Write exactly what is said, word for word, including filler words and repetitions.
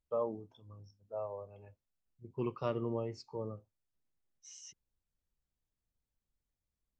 pra outra, mas é da hora, né? Me colocaram numa escola.